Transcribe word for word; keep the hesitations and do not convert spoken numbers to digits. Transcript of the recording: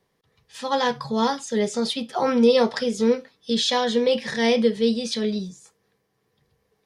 Forlacroix se laisse ensuite emmener en prison et charge Maigret de veiller sur Lise.